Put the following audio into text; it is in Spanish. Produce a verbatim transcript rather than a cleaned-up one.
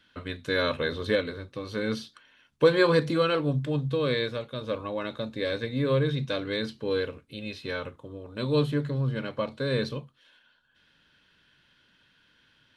ambiente a redes sociales. Entonces, pues mi objetivo en algún punto es alcanzar una buena cantidad de seguidores y tal vez poder iniciar como un negocio que funcione aparte de eso.